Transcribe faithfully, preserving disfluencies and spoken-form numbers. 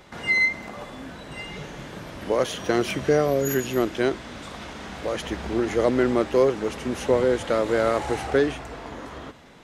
Bon, c'était un super euh, jeudi vingt et un. Bon, c'était cool. J'ai ramené le matos. Bon, c'était une soirée, c'était un peu space.